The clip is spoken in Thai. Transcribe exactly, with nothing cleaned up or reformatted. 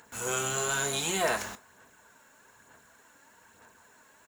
เฮ้ย